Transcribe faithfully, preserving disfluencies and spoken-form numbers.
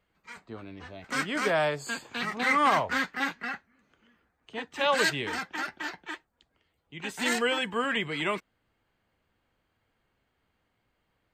doing anything. You guys, I don't know. Can't tell with you. You just seem really broody, but you don't